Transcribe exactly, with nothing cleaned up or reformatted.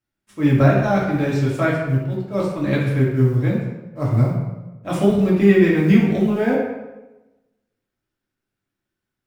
voor je bijdrage in deze vijftiende podcast van R T V Purmerend. Graag gedaan. En volgende keer weer een nieuw onderwerp.